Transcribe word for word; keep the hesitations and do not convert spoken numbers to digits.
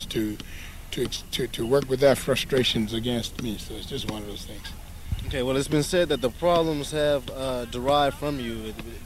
to, to, to, to work with their frustrations against me. So it's just one of those things. Okay, well, it's been said that the problems have uh, derived from you.